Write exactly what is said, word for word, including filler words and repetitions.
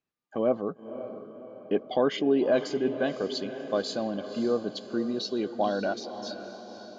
However, it partially exited bankruptcy by selling a few of its previously acquired assets.